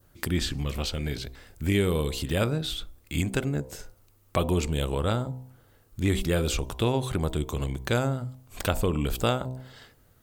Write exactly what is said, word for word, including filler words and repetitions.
Η κρίση που μας βασανίζει. δύο χιλιάδες, ίντερνετ, παγκόσμια αγορά. δύο χιλιάδες οκτώ, χρηματοοικονομικά, καθόλου λεφτά.